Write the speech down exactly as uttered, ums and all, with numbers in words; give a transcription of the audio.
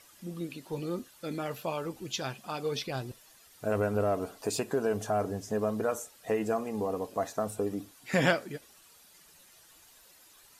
Bugünkü konu Ömer Faruk Uçar. Abi hoş geldin. Merhaba Ender abi. Teşekkür ederim çağırdığın için. Ben biraz heyecanlıyım bu arada. Bak baştan söyleyeyim.